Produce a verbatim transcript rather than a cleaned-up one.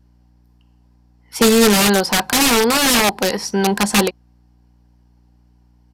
Sí, no, lo sacan a uno, pues nunca sale.